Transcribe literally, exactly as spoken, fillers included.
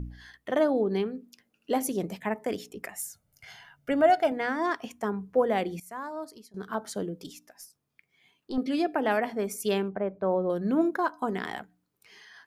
reúnen las siguientes características. Primero que nada, están polarizados y son absolutistas. Incluye palabras de siempre, todo, nunca o nada.